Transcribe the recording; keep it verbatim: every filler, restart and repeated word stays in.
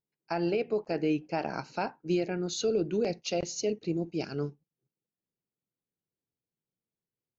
All'epoca dei Carafa vi erano solo due accessi al primo piano.